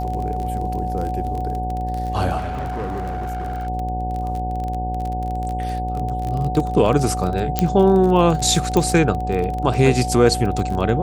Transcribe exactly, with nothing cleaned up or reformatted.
ところでお仕事をいただいているので、はいはい、僕は言えないですけど。なるほどな。ってことはあれですかね、基本はシフト制なんで、まあ、平日お休みの時もあれば、